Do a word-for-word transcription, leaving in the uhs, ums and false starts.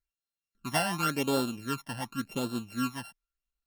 The Valentine that exists to help you pleasure Jesus